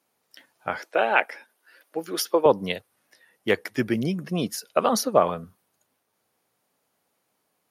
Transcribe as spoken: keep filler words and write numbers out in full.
Ach tak, mówił swobodnie, jak gdyby nigdy nic, awansowałem.